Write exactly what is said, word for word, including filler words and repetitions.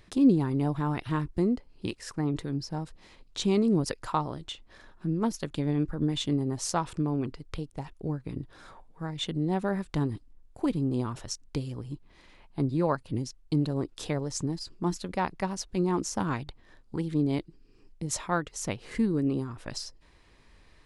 "Guinea, I know how it happened," he exclaimed to himself. "Channing was at college. I must have given him permission in a soft moment to take that organ, or I should never have done it, quitting the office daily. And York, in his indolent carelessness, must have got gossiping outside, leaving it is hard to say who in the office.